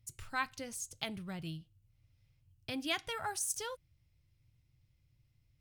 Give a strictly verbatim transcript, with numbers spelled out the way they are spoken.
practiced and ready. And yet there are still